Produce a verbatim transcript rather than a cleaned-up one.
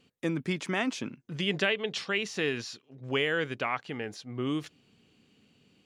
in the Peach Mansion. The indictment traces where the documents moved